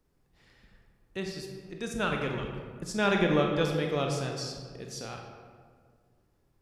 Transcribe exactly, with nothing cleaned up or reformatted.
It's just, it's not a good look. It's not a good look. It doesn't make a lot of sense. It's, uh,